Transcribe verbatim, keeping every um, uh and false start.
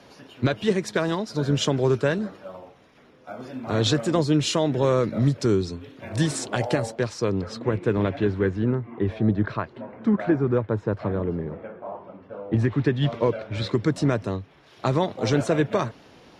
Ma pire expérience dans une chambre d'hôtel, euh, j'étais dans une chambre miteuse. dix à quinze personnes squattaient dans la pièce voisine et fumaient du crack. Toutes les odeurs passaient à travers le mur. Ils écoutaient du hip-hop jusqu'au petit matin. Avant, je ne savais pas